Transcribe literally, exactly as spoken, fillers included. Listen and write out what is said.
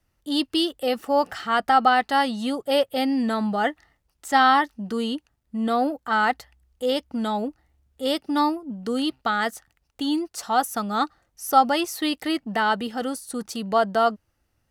EPFO खाताबाट UAN number चार दुई नौ आठ एक नौ एक नौ दुई पाँच तिन छसँग सबै स्वीकृत दावीहरू सूचीबद्ध